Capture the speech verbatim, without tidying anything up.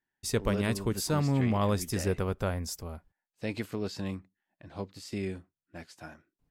понять хоть самую малость из этого таинства.